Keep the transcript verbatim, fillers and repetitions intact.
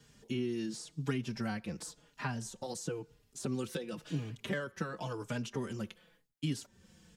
is Rage of Dragons. Has also similar thing of mm. character on a revenge story, and like he's